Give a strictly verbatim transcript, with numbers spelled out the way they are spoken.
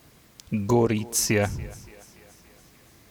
Gorizia